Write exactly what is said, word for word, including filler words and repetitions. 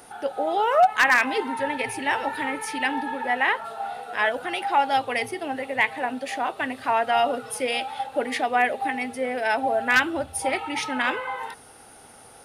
তো ও আর আমি দুজনে গেছিলাম, ওখানে ছিলাম দুপুরবেলা, আর ওখানেই খাওয়া দাওয়া করেছি, তোমাদেরকে দেখালাম তো সব। মানে খাওয়া দাওয়া হচ্ছে, হরিসভার ওখানে যে নাম হচ্ছে কৃষ্ণ নাম,